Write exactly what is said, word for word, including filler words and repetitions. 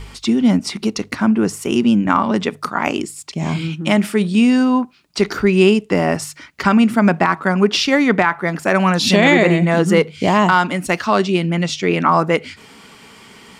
students who get to come to a saving knowledge of Christ. Yeah. Mm-hmm. And for you to create this coming from a background, which share your background, because I don't want to assume sure. everybody knows it, yeah. um, in psychology and ministry and all of it.